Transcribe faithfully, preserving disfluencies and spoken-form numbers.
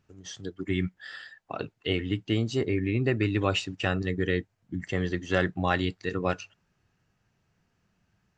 Bunun üstünde durayım. Ha, Evlilik deyince evliliğin de belli başlı bir kendine göre ülkemizde güzel maliyetleri var.